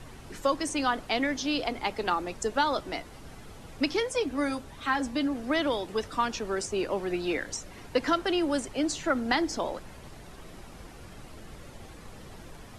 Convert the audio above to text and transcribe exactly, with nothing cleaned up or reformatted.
focusing on energy and economic development. McKinsey Group has been riddled with controversy over the years. The company was instrumental